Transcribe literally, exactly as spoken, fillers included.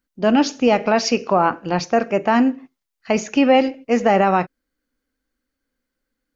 Donostia klasikoa lasterketan jaizkibel ez da erabaki.